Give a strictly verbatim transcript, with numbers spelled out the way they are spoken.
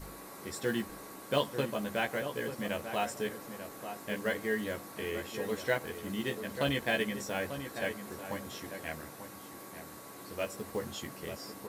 a sturdy belt clip on the back right there. It's made out of plastic. And right here you have a shoulder strap if you need it, and plenty of padding inside to protect your point and shoot camera. So that's the point and shoot case.